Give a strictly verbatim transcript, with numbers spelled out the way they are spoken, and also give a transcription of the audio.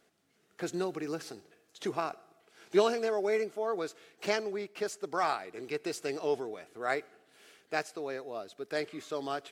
because nobody listened. It's too hot. The only thing they were waiting for was, can we kiss the bride and get this thing over with, right? That's the way it was. But thank you so much.